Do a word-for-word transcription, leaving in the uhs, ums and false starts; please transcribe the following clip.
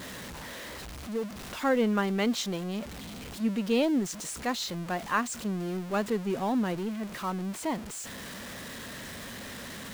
You'll pardon my mentioning it. You began this discussion by asking me whether the Almighty had common sense.